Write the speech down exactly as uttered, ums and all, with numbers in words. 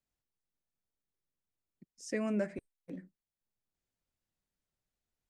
Segunda fila.